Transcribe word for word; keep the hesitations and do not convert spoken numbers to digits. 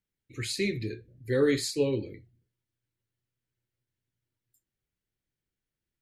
perceived it very slowly.